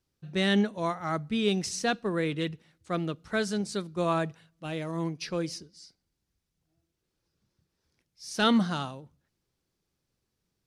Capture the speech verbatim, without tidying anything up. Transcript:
been or are being separated from the presence of God by our own choices. Somehow,